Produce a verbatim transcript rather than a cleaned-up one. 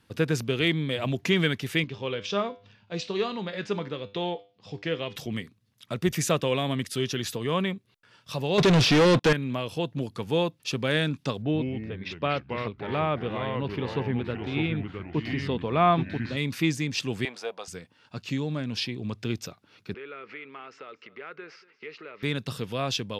לתת הסברים עמוקים ומקיפים ככל האפשר. ההיסטוריון הוא מעצם הגדרתו חוקר רב-תחומי. על פי תפיסת העולם המקצועית של היסטוריונים, חברות אנושיות הן מערכות מורכבות שבהן תרבות ומשפט וכלכלה ורעיונות פילוסופיים ודתיים ותפיסות עולם ותנאים פיזיים שלובים זה בזה. הקיום האנושי הוא מטריצה. כדי להבין מה עשה אלקיביאדס, יש להבין את החברה שבה